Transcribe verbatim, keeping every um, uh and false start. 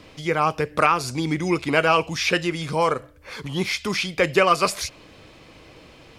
Týráte prázdnými důlky na dálku šedivých hor, v nichž tušíte děla zastř...